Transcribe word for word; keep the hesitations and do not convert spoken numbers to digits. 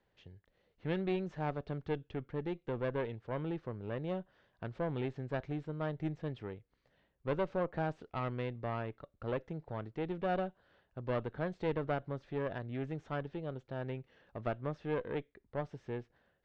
Human beings have attempted to predict the weather informally for millennia and formally since at least the nineteenth century. Weather forecasts are made by co- collecting quantitative data about the current state of the atmosphere and using scientific understanding of atmospheric processes